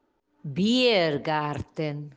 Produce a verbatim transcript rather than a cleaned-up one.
Biergarten.